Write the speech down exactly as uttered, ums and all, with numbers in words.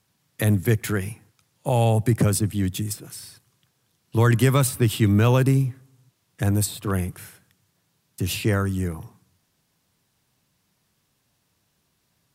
and victory, all because of you, Jesus. Lord, give us the humility and the strength to share you.